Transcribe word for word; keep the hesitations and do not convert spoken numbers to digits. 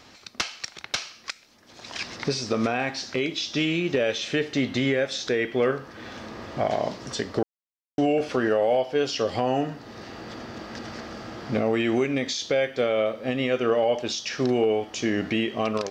This is the Max H D fifty D F stapler. Uh, it's a great tool for your office or home. You know, you wouldn't expect uh, any other office tool to be unreliable.